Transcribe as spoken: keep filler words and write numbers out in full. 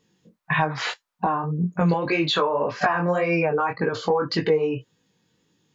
have um, a mortgage or family and I could afford to be